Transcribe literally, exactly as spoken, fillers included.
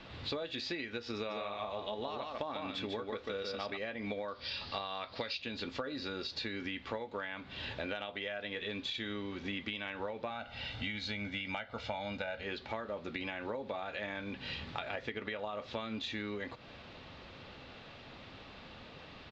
So as you see, this is a, a, a lot of fun to work with this, and I'll be adding more uh, questions and phrases to the program, and then I'll be adding it into the B nine robot using the microphone that is part of the B nine robot, and I, I think it'll be a lot of fun to